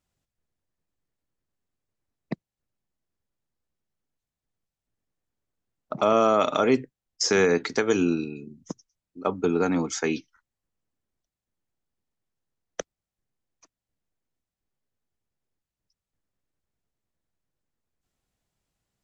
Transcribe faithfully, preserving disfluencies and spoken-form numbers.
آه قريت آه، كتاب ال- الأب الغني والفقير.